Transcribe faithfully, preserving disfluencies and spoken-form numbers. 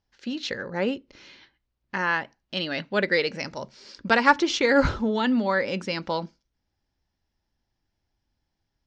feature, right? Uh, anyway, what a great example. But I have to share one more example